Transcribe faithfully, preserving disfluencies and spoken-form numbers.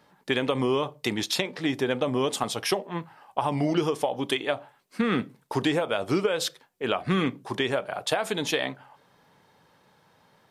Det er dem, der møder det mistænkelige, det er dem, der møder transaktionen og har mulighed for at vurdere, hmm, kunne det her være hvidvask, eller hmm, kunne det her være terrorfinansiering?